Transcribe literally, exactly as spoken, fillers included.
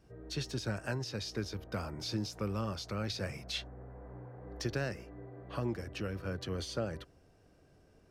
just as our ancestors have done since the last ice age. Today, hunger drove her to her site,